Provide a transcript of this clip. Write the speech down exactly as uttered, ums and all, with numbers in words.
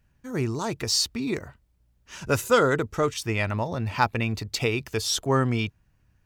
very like a spear. The third approached the animal, and happening to take the squirmy